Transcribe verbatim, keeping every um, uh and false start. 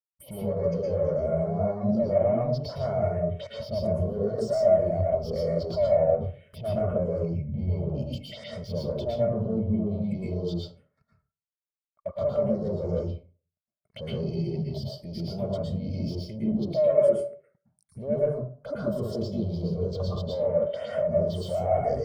For a long time, some weird side houses called Canterbury Village. So Canterbury Village is a couple of years away. It's, it's going to be, it was kind of, we have a couple of festivities, but it's going to start on this Friday.